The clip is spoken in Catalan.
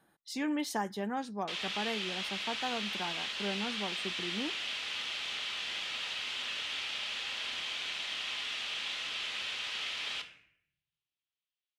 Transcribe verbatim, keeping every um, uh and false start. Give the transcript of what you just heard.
Si un missatge no es vol que aparegui a la safata d'entrada però no es vol suprimir,